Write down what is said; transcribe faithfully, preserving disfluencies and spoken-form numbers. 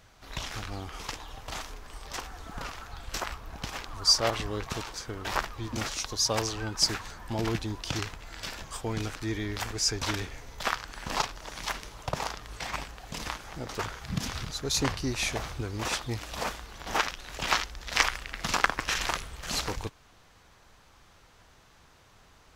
Высаживают. Тут видно, что саженцы молоденькие хвойных деревьев высадили. Это сосенки еще давнишние. Сколько